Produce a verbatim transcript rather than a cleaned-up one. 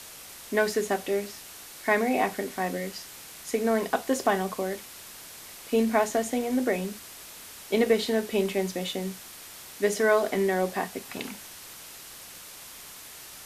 nociceptors, primary afferent fibers, signaling up the spinal cord, pain processing in the brain, inhibition of pain transmission, visceral and neuropathic pain.